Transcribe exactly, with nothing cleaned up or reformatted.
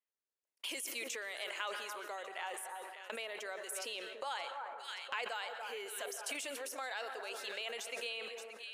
his future and how he's regarded as a manager of this team. But I thought his substitutions were smart. I thought the way he managed the game